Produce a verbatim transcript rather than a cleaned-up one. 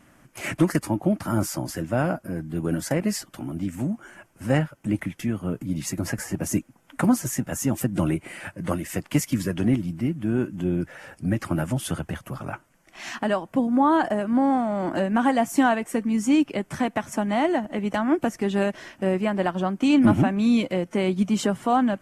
Donc cette rencontre a un sens. Elle va de Buenos Aires, autrement dit vous, vers les cultures yiddish. C'est comme ça que ça s'est passé. Comment ça s'est passé en fait dans les dans les fêtes? Qu'est-ce qui vous a donné l'idée de de mettre en avant ce répertoire-là? Alors pour moi, euh, mon euh, ma relation avec cette musique est très personnelle, évidemment, parce que je euh, viens de l'Argentine. Ma mm-hmm. famille était yiddishophone